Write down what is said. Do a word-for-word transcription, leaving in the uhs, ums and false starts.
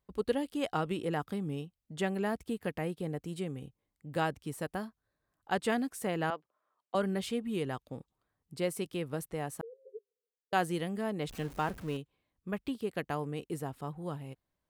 पुतरा के आबी इलाक़े में जंगलात की कटाई के नतीजे में गाद की सतह, अचानक सैलाब और नशेबी इलाक़ों जैसे कि वसत आसाम, काज़ीरंगा नेशनल पार्क में मिट्टी के कटाव में इज़ाफ़ा हुआ है।